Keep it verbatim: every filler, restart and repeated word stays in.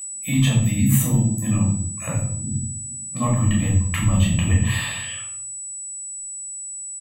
each of these. So, you know, uh, not going to get too much into it.